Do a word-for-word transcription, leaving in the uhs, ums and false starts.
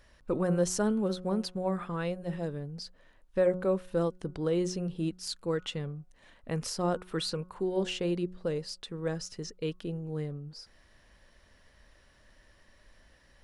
But when the sun was once more high in the heavens, Ferko felt the blazing heat scorch him, and sought for some cool, shady place to rest his aching limbs.